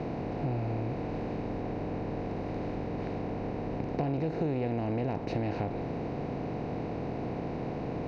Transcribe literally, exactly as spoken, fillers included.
ตอนนี้ก็คือยังนอนไม่หลับใช่ไหมครับ